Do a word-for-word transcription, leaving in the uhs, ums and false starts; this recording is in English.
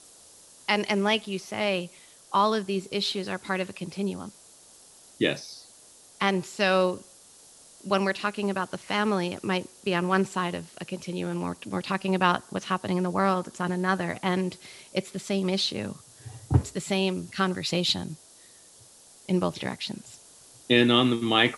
And and like you say, all of these issues are part of a continuum. Yes. And so when we're talking about the family, it might be on one side of a continuum. We're, we're talking about what's happening in the world, it's on another. And it's the same issue. It's the same conversation in both directions. And on the micro